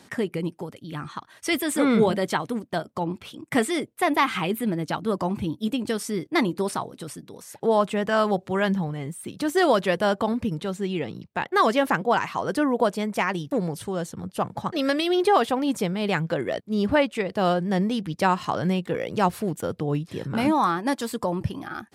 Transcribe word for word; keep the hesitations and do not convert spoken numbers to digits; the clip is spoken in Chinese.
可以跟你过得一样好，所以这是我的角度的公平、嗯、可是站在孩子们的角度的公平一定就是那你多少我就是多少。我觉得我不认同 Nancy， 就是我觉得公平就是一人一半。那我今天反过来好了，就如果今天家里父母出了什么状况，你们明明就有兄弟姐妹两个人，你会觉得能力比较好的那个人要负责多一点吗？没有啊，那就是公平啊。